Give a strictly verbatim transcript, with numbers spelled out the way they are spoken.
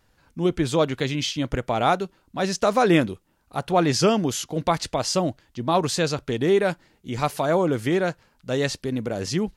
no episódio que a gente tinha preparado, mas está valendo. Atualizamos com participação de Mauro César Pereira e Rafael Oliveira, da E S P N Brasil,